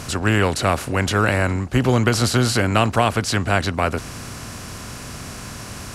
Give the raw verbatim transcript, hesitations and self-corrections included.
It's a real tough winter, and people and businesses and nonprofits impacted by the